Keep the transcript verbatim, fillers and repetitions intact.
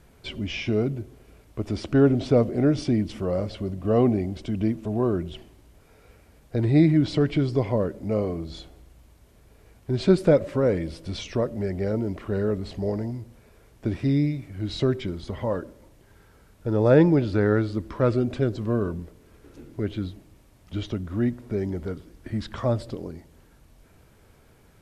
We should, but the Spirit himself intercedes for us with groanings too deep for words. And he who searches the heart knows. And it's just that phrase just struck me again in prayer this morning, that he who searches the heart. And the language there is the present tense verb, which is just a Greek thing that he's constantly.